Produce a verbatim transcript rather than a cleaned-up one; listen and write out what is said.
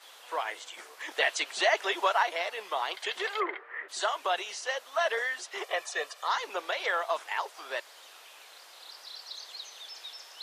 Surprised you. That's exactly what I had in mind to do. Somebody said letters, and since I'm the mayor of Alphabet